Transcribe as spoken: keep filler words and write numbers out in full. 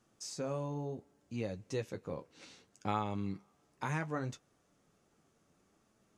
So, yeah, difficult. Um, I have run into